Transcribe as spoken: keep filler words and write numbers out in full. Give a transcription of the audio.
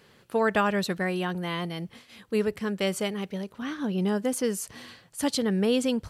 four daughters were very young then, and we would come visit, and I'd be like, wow, you know, this is such an amazing